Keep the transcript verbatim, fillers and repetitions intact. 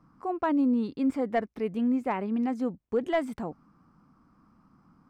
कम्पानिनि इनसाइडार ट्रेडिंनि जारिमिना जोबोद लाजिथाव।